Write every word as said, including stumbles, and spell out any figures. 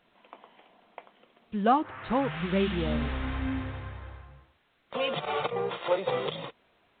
Blog Talk Radio.